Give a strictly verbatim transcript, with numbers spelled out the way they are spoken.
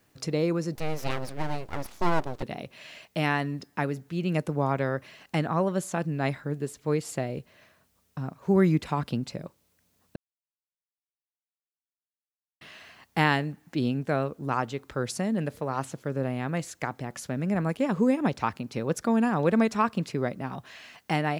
Today was a day that I was really, I was horrible today. And I was beating at the water. And all of a sudden I heard this voice say, uh, who are you talking to? And being the logic person and the philosopher that I am, I got back swimming and I'm like, yeah, who am I talking to? What's going on? What am I talking to right now? And I